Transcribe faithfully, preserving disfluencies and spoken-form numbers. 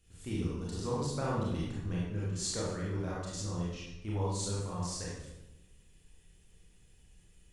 feel that as long as Bounderby could make no discovery without his knowledge, he was so far safe.